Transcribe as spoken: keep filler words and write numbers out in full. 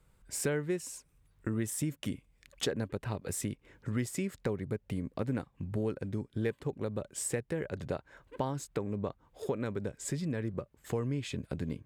Service ꯔꯤꯁꯤꯚꯀꯤ ꯆꯠꯅ ꯄꯊꯥꯞ ꯑꯁꯤ ꯔꯤꯁꯤꯚ ꯇꯧꯔꯤꯕ ꯇꯤꯝ ꯑꯗꯨꯅ ꯕꯣꯜ ꯑꯗꯨ ꯂꯦꯞꯊꯣꯛꯂꯕ ꯁꯦꯇꯔ ꯑꯗꯨꯗ ꯄꯥꯁ ꯇꯧꯅꯕ ꯍꯣꯠꯅꯕꯗ ꯁꯤꯖꯤꯟꯅꯔꯤꯕ ꯐꯣꯔꯃꯦꯁꯟ ꯑꯗꯨꯅꯤ꯫